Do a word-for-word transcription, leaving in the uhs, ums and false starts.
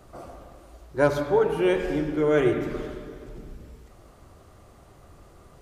Господь же им говорит: